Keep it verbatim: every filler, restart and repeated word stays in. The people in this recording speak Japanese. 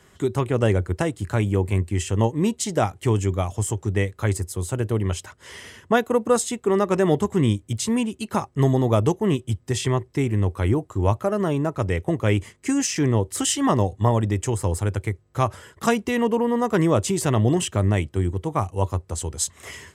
東京大学大気海洋研究所の道田教授が補足で解説をされておりました。マイクロプラスチックの中でも特にいちミリ以下のものがどこに行ってしまっているのかよくわからない中で、今回九州の対馬の周りで調査をされた結果、海底の泥の中には小さなものしかないということが分かったそうです。